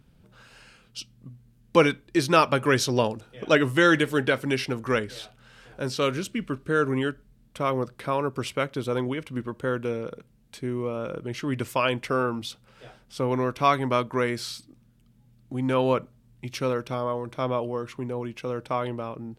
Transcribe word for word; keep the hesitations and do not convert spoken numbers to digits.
But it is not by grace alone. Yeah. Like a very different definition of grace. Yeah. And so just be prepared when you're talking with counter perspectives. I think we have to be prepared to to uh, make sure we define terms. Yeah. So when we're talking about grace, we know what each other are talking about. When we're talking about works, we know what each other are talking about. And